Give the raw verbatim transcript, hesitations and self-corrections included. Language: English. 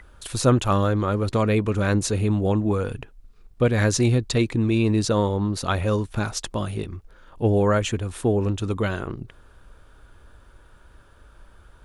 For some time I was not able to answer him one word, but as he had taken me in his arms I held fast by him, or I should have fallen to the ground.